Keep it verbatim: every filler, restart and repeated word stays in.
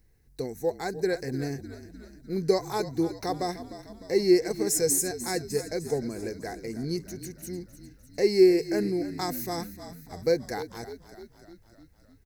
tɔ̃ vɔ adre ene. Ŋdɔ ado kaba eye eƒe sesẽ adze egɔme le ga enyi tututu eye enu afa abe ga